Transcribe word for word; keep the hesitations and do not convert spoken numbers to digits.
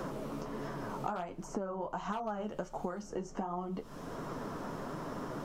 Alright, so a halide, of course, is found